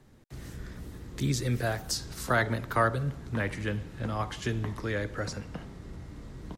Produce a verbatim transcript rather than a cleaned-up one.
These impacts fragment carbon, nitrogen, and oxygen nuclei present.